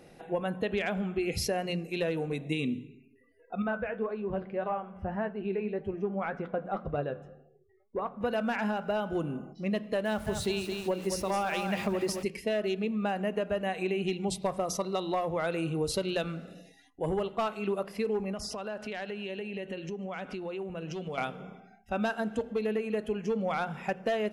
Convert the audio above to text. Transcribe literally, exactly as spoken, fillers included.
ومن تبعهم بإحسان إلى يوم الدين. أما بعد أيها الكرام، فهذه ليلة الجمعة قد أقبلت، وأقبل معها باب من التنافس والإسراع نحو الاستكثار مما ندبنا إليه المصطفى صلى الله عليه وسلم، وهو القائل: أكثروا من الصلاة علي ليلة الجمعة ويوم الجمعة. فما أن تقبل ليلة الجمعة حتى